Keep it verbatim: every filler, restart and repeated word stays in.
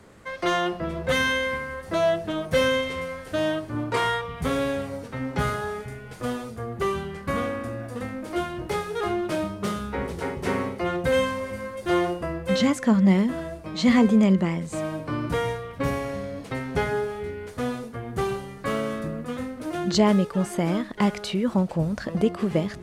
Jazz Corner, Géraldine Elbaz. Jam et concerts, actus, rencontres, découvertes